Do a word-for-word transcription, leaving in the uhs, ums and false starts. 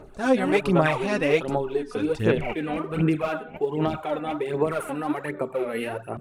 Now you're making my head ache. નોટબંધી બાદ corona કાળના બે વર્ષ એમના માટે કપલ રહ્યા હતા.